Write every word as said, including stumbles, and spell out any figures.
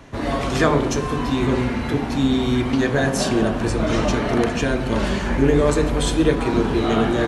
Diciamo che c'è tutti, tutti i miei pezzi rappresentano al cento per cento, l'unica cosa che ti posso dire è che non rinnego niente.